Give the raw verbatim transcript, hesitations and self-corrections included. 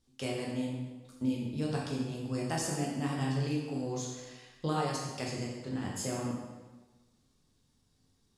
niin, niin jotakin, niin kuin, ja tässä me nähdään se liikkuvuus laajasti käsitettynä, että se on